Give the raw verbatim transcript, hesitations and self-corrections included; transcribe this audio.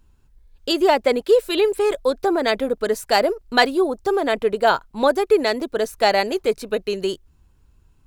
ఇది అతనికి ఫిలింఫేర్ ఉత్తమ నటుడు పురస్కారం మరియు ఉత్తమ నటుడిగా మొదటి నంది పురస్కారాన్ని తెచ్చిపెట్టింది.